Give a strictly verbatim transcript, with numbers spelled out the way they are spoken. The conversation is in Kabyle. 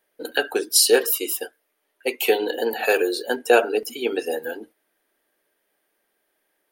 akked tsertit akken ad nḥerrez internet i yimdanen.